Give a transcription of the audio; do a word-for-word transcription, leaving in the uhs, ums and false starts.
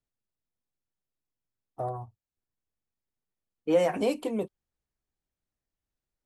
اه، هي يعني ايه كلمة